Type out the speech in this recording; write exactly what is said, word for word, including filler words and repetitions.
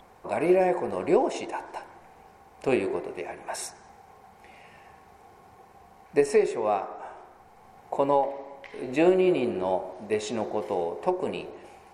ガリラヤ湖の漁師だったということであります。で、聖書はこのじゅうににんの弟子のことを特に